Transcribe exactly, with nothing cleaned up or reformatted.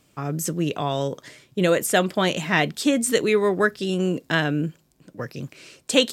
jobs. We all, you know, at some point had kids that we were working, um, working, taking